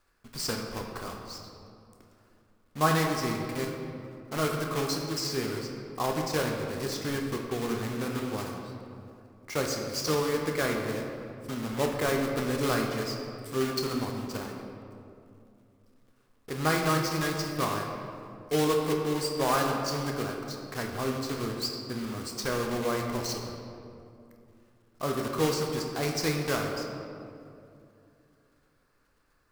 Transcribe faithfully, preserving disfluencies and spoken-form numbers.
percent Podcast. My name is Ian King, and over the course of this series I'll be telling you the history of football in England and Wales, tracing the story of the game here from the mob game of the Middle Ages through to the modern day. In May nineteen eighty-five, all of football's violence and neglect came home to roost in the most terrible way possible. Over the course of just eighteen days,